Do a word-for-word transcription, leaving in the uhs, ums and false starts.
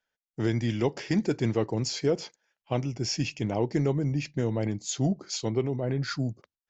Wenn die Lok hinter den Waggons fährt, handelt es sich genau genommen nicht mehr um einen Zug, sondern um einen Schub.